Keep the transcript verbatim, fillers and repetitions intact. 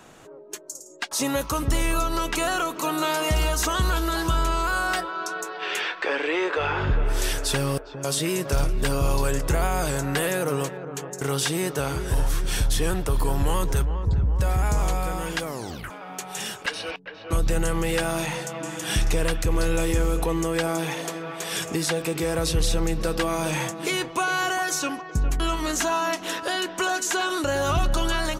Si no es contigo no quiero con nadie y eso no es normal. Qué rica. Se casita debajo el traje negro, lo rosita. Uf, siento como te no tiene millaje. Quieres que me la lleve cuando viaje. Dice que quiere hacerse mi tatuaje. Y parecen los mensajes. El plug se enredó con el